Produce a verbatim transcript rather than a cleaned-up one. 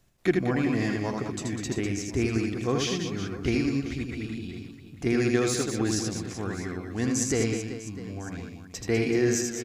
Good morning and welcome to today's daily devotion, your daily P P E, daily dose of wisdom for your Wednesday morning. Today is